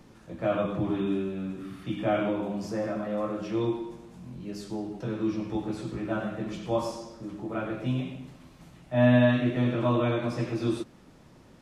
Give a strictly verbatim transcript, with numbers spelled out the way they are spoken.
acaba por ficar logo um zero a meia hora de jogo, e esse gol traduz um pouco a superioridade em termos de posse que o Braga tinha. Uh, e até o intervalo o Braga consegue fazer o